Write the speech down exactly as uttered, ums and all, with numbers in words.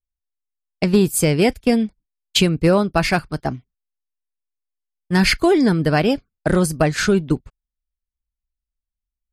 Витя Веткин, чемпион по шахматам. На школьном дворе рос большой дуб.